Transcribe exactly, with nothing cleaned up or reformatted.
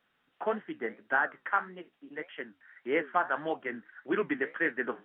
confident that come next election, yes, Father Morgan will be the president of